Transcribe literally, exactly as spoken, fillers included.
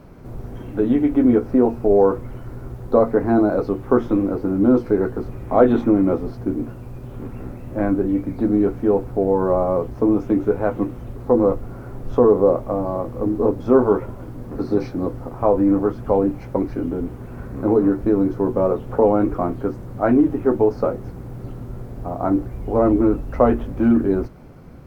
that you could give me a feel for Doctor Hanna as a person, as an administrator, because I just knew him as a student, and that you could give me a feel for uh, some of the things that happened from a sort of a, uh, observer position of how the University College functioned and, and what your feelings were about it, pro and con, because I need to hear both sides. Uh, I'm, what I'm going to try to do is